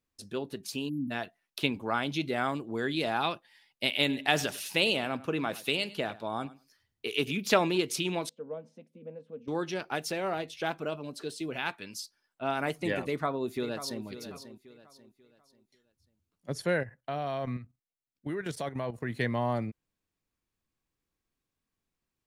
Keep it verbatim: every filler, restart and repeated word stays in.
built a team that can grind you down, wear you out. And, and as a fan, I'm putting my fan cap on. If you tell me a team wants to run sixty minutes with Georgia, I'd say, all right, strap it up and let's go see what happens. Uh, and I think yeah. that they probably feel they that probably same way too. That's fair. Um, we were just talking about before you came on